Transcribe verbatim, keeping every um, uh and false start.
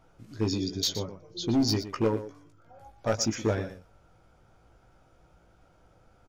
Let's use this one. So this is a club party flyer.